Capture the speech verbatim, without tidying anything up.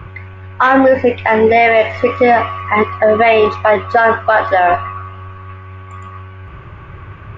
All music and lyrics written and arranged by John Butler.